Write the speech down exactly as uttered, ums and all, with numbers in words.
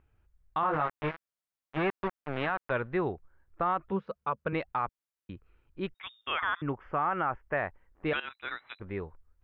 हालांकि जे तुस नेहा करदे हो तां तुस अपने आप गी इक नुकसान आस्तै त्यार करी सकदे हो।